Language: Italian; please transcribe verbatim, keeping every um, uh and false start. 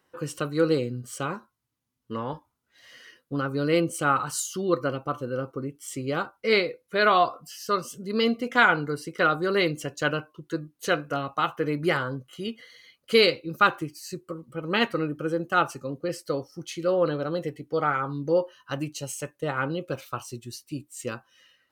Questa violenza, no, una violenza assurda da parte della polizia e però son s dimenticandosi che la violenza c'è da tutte c'è dalla parte dei bianchi, che infatti si pr permettono di presentarsi con questo fucilone veramente tipo Rambo a diciassette anni per farsi giustizia.